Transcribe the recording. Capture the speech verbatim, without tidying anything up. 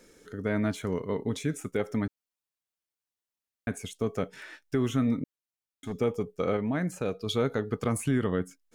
Когда я начал учиться, ты автоматически что-то, ты уже вот этот mindset уже как бы транслировать.